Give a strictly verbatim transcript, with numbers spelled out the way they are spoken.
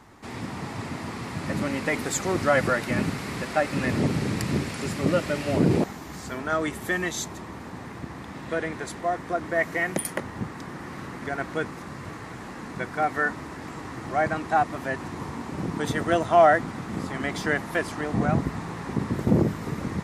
That's when you take the screwdriver again to tighten it just a little bit more. So now we finished putting the spark plug back in. I'm gonna put the cover right on top of it. Push it real hard so you make sure it fits real well.